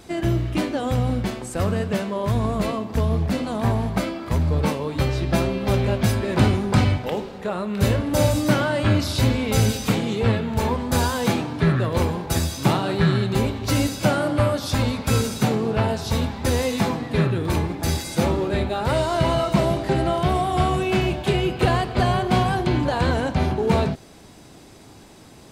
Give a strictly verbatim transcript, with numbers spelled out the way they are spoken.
けどそれでも僕の心を一番分かってる。お金もないし家もないけど毎日楽しく暮らしてゆける。それが僕の生き方なんだ。